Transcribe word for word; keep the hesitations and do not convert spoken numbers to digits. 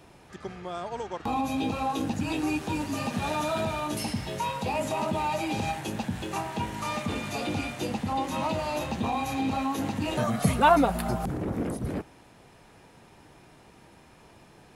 olukord. Lähme!